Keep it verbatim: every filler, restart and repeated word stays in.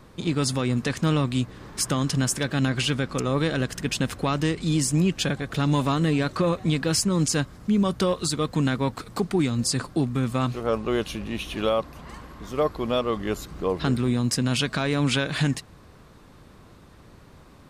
i rozwojem technologii. Stąd na straganach żywe kolory, elektryczne wkłady i znicze reklamowane jako niegasnące. Mimo to z roku na rok kupujących ubywa. Handluję trzydzieści lat, z roku na rok jest gorzej. Handlujący narzekają, że chętnie